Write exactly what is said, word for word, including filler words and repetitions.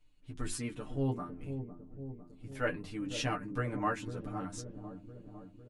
He perceived a hold on me. He threatened he would shout and bring the Martians upon us.